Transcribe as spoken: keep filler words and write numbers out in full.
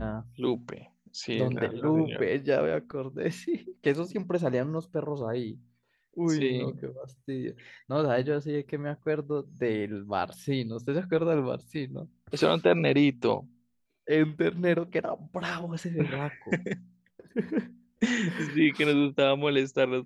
Ah, Lupe. Sí, donde la, la Lupe, señora. ya me acordé, sí. Que eso siempre salían unos perros ahí. Uy, no, Sí, qué fastidio. No, ¿sabes? Yo sí que me acuerdo del Barcino. ¿Usted se acuerda del Barcino? eso era un ternerito. Un ternero que era bravo ese berraco. Sí, que nos gustaba molestarlos